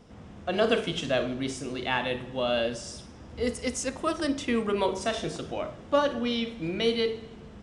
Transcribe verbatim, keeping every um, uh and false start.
Another feature that we recently added was, it's, it's equivalent to remote session support, but we've made it